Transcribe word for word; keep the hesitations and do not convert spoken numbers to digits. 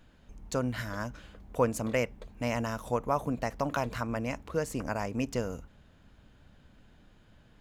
จนหาผลสำเร็จในอนาคตว่าคุณแตกต้องการทำอันเนี้ยเพื่อสิ่งอะไรไม่เจอ